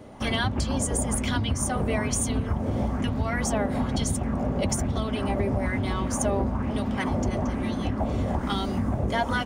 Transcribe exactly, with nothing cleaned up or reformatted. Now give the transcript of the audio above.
Get up, Jesus is coming so very soon. The wars are just exploding everywhere now, so no pun intended, really. Um, God love